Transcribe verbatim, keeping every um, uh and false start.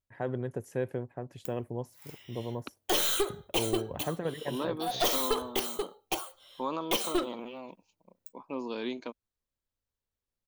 حابب ان انت تسافر، حابب تشتغل في مصر بره مصر، او حابب تعمل ايه يعني في والله حياتك؟ بص هو هو انا مثلا يعني انا واحنا صغيرين كان